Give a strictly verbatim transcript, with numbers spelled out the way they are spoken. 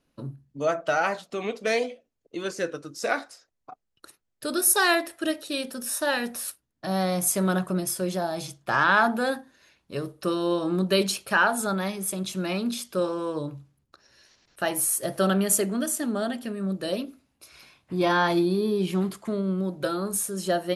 Boa tarde, tô muito bem. E você, tá tudo certo? Tudo certo por aqui, tudo certo. É, semana começou já agitada. Eu tô mudei de casa, né, recentemente. Tô faz, é, tô na minha segunda semana que eu me mudei. E aí, junto com mudanças, já vem